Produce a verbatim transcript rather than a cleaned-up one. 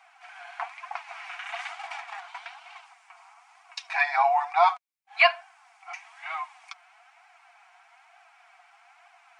Okay, y'all warmed up? Yep. There we go.